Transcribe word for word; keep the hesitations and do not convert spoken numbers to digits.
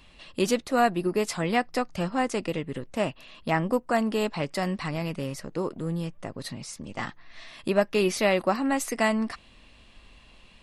이집트와 미국의 전략적 대화 재개를 비롯해 양국 관계의 발전 방향에 대해서도 논의했다고 전했습니다. 이 밖에 이스라엘과 하마스 간